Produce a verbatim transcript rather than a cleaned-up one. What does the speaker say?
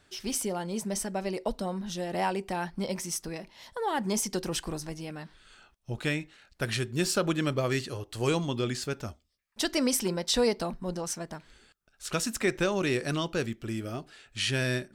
V vysielaní sme sa bavili o tom, že realita neexistuje. No a dnes si to trošku rozvedieme. OK, takže dnes sa budeme baviť o tvojom modeli sveta. Čo ty myslíme, čo je to model sveta? Z klasickej teórie en el pé vyplýva, že